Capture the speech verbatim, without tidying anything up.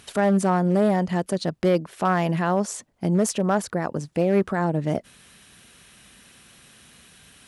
Friends on land had such a big, fine house, and Mister Muskrat was very proud of it.